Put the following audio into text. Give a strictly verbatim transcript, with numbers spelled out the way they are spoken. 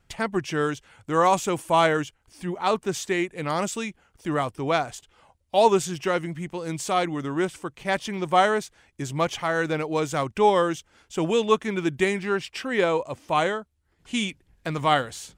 temperatures. There are also fires throughout the state and, honestly, throughout the West. All this is driving people inside where the risk for catching the virus is much higher than it was outdoors. So we'll look into the dangerous trio of fire, heat, and the virus.